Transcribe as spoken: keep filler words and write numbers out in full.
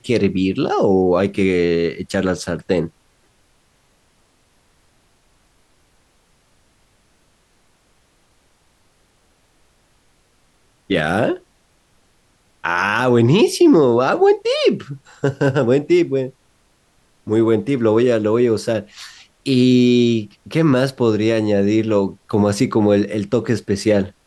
que hervirla o hay que echarla al sartén? ¿Ya? Ah, buenísimo. Ah, buen tip. Buen tip, buen- muy buen tip. Lo voy a, lo voy a usar. ¿Y qué más podría añadirlo como así como el, el toque especial?